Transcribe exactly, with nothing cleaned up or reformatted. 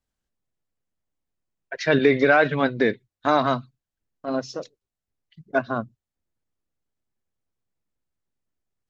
अच्छा, लिंगराज मंदिर। हाँ हाँ। हाँ सब। हाँ